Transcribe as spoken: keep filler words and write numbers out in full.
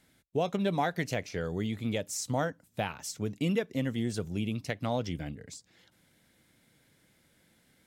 Welcome to Marketecture, where you can get smart, fast, with in-depth interviews of leading technology vendors.